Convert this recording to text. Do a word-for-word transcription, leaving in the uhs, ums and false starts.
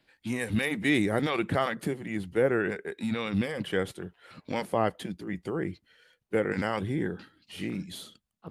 Yeah, maybe. I know the connectivity is better, uh, you know, in Manchester, one five two three three, better than out here. Jeez.